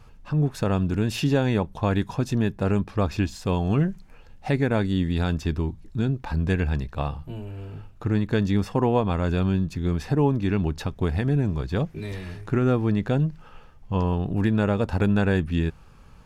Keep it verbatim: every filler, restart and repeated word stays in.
한국 사람들은 시장의 역할이 커짐에 따른 불확실성을 해결하기 위한 제도는 반대를 하니까 음. 그러니까 지금 서로가 말하자면 지금 새로운 길을 못 찾고 헤매는 거죠. 네. 그러다 보니까 어, 우리나라가 다른 나라에 비해